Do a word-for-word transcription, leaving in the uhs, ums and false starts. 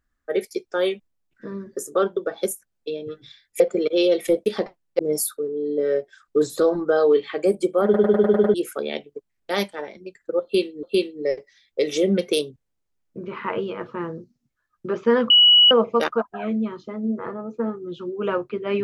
عرفتي التايم. مم. بس برضو بحس يعني الحاجات اللي هي الفتيحة الناس وال- والزومبا والحاجات دي برضو لطيفة، يعني بتشجعك على انك تروحي ال- ال- الجيم تاني. دي حقيقة فعلا. بس انا كنت بفكر يعني عشان انا مثلا مشغولة وكده